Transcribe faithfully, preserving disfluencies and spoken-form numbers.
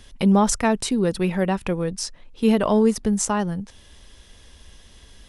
In Moscow too, as we heard afterwards, he had always been silent.